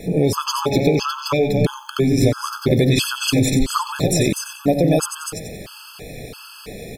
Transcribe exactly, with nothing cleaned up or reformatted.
Natomiast